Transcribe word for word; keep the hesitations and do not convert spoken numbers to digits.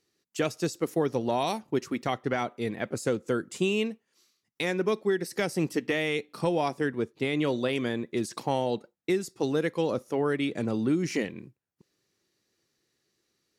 Justice Before the Law, which we talked about in episode thirteen. And the book we're discussing today, co-authored with Daniel Layman, is called Is Political Authority an Illusion?